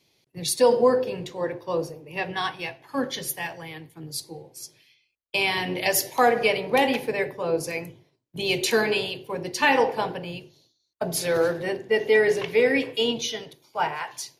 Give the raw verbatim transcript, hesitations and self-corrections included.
They're still working toward a closing. They have not yet purchased that land from the schools. And as part of getting ready for their closing, the attorney for the title company observed that, that there is a very ancient plat